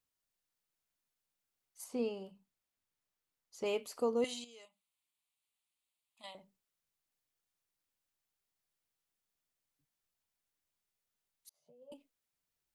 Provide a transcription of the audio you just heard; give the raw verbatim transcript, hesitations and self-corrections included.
Sim, sei psicologia. É, sim.